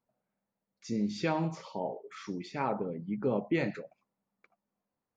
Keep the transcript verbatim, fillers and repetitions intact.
锦香草属下的一个变种。